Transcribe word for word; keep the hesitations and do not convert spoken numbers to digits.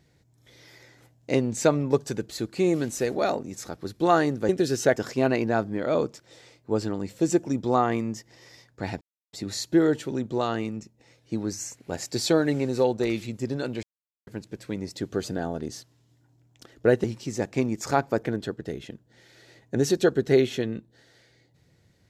And some look to the Psukim and say, well, Yitzchak was blind. But I think there's a second, Chiana Einav Mirot. He wasn't only physically blind, perhaps he was spiritually blind. He was less discerning in his old age. He didn't understand the difference between these two personalities. But I think Yitzchak Vatkan interpretation. And this interpretation